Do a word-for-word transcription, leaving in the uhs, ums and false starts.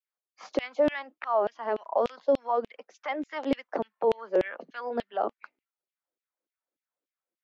To ensure and pause, I have also worked extensively with composer Phil Niblock.